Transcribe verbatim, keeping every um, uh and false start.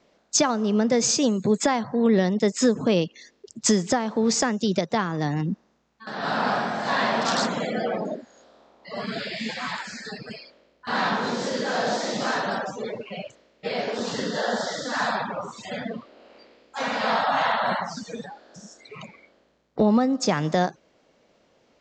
叫你们的信不在乎人的智慧，只在乎上帝的大能。我们讲的